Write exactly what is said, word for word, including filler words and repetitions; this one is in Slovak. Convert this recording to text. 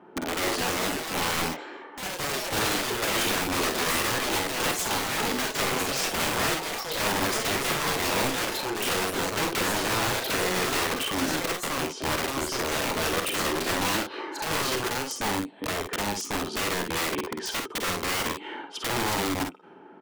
krásne, krásne vzory viery, tých svetovej viery. Spomínam